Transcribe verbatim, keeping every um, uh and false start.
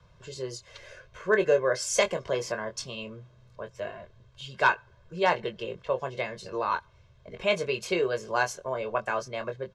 which is pretty good. We're second place on our team. With uh, he got he had a good game. twelve hundred damage is a lot. And the Panzer V two is less only one thousand damage, but